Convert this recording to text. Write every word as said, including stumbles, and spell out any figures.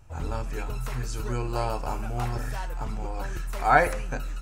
I love y'all. This is real love. Amor, amor. Alright?